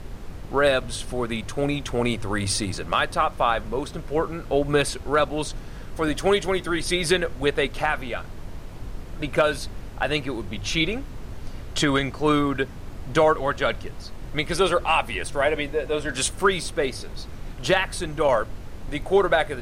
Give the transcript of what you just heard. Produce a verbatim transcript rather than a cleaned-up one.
Rebs for the twenty twenty-three season. My top five most important Ole Miss Rebels for the twenty twenty-three season, with a caveat, because I think it would be cheating to include Dart or Judkins. I mean, because those are obvious, right? I mean, th- those are just free spaces. Jackson Dart, the quarterback of the